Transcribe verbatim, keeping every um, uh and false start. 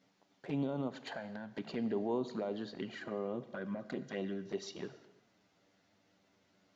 Ping An of China became the world's largest insurer by market value this year.